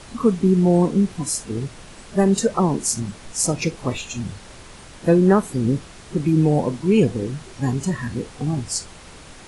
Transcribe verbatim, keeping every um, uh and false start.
could be more impossible than to answer such a question, though nothing could be more agreeable than to have it asked.